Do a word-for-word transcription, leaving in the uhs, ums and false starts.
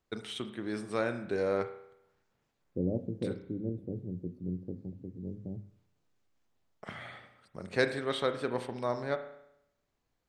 Präsident bestimmt gewesen sein, der, Der war auf der, Präsident, ich weiß nicht, ob der zu dem Zeitpunkt Präsident war. man kennt ihn wahrscheinlich aber vom Namen her.